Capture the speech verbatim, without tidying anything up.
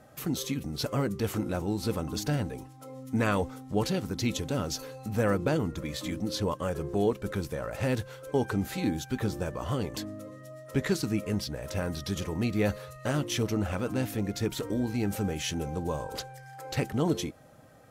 Different students are at different levels of understanding. Now, whatever the teacher does, there are bound to be students who are either bored because they are ahead or confused because they're behind. Because of the internet and digital media, our children have at their fingertips all the information in the world. Technology